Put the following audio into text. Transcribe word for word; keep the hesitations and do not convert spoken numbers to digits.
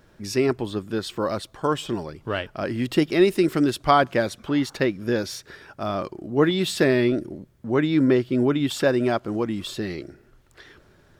examples of this for us personally. Right. Uh, if you take anything from this podcast, please take this. Uh, what are you saying? What are you making? What are you setting up? And what are you seeing?